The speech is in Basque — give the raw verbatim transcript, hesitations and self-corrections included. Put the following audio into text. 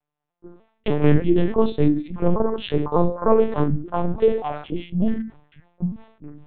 errepideko zentzilometro seiko probetan parte hartu zuen.